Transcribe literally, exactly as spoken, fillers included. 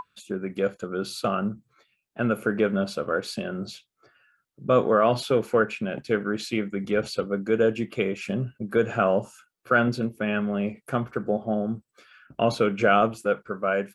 through the gift of his Son and the forgiveness of our sins. But we're also fortunate to have received the gifts of a good education, good health, friends and family, comfortable home, also jobs that provide